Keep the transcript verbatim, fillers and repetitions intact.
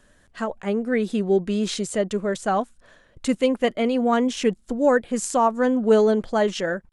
"How angry he will be," she said to herself, "to think that anyone should thwart his sovereign will and pleasure."